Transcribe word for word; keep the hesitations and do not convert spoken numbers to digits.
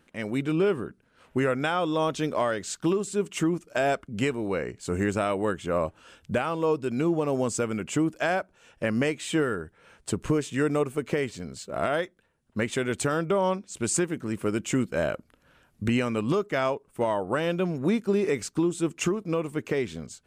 And we delivered. We are now launching our exclusive Truth app giveaway. So here's how it works, y'all. Download the new ten seventeen The Truth app and make sure to push your notifications, all right? Make sure they're turned on specifically for the Truth app. Be on the lookout for our random weekly exclusive Truth notifications.